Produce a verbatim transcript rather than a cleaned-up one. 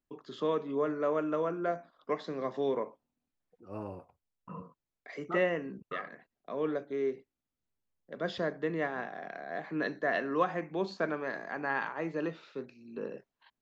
اقتصادي ولا ولا ولا روح سنغافورة. اه. حيتان يعني اقول لك ايه يا باشا الدنيا. احنا انت الواحد بص انا انا عايز الف